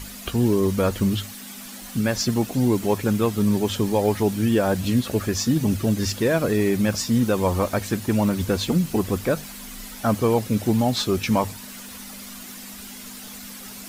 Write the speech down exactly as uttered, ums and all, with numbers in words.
euh, bah, à Toulouse. Merci beaucoup Brock Lenders de nous recevoir aujourd'hui à Jim's Prophecy, donc ton disquaire, et merci d'avoir accepté mon invitation pour le podcast. Un peu avant qu'on commence, tu m'as